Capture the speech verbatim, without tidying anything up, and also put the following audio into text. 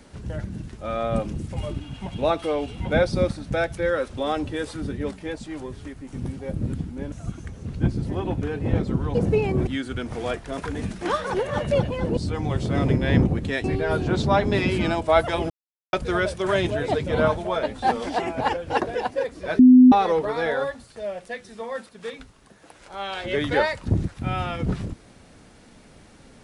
Okay. Um, Blanco Besos is back there. That's Blonde Kisses, and he'll kiss you. We'll see if he can do that in just a minute. This is Little Bit. He has a real being... use it in polite company. Similar sounding name, but we can't see now. Just like me, you know, if I go let the rest of the Rangers, they get out of the way. So that's hot over there. Uh, Texas Orange to be. Uh, in fact, uh,